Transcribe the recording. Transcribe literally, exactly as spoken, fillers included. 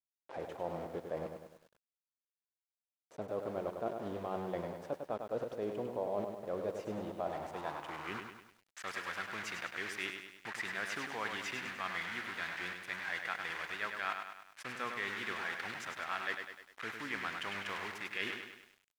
提錯誤決定。神就今日錄得二萬零七百九十四宗個案，有一千二百零四人住院。首席衛生官前日表示，目前有超過二千五百名醫護人員正係隔離或者休假。新州嘅醫療系統受到壓力，佢呼籲民眾做好自己。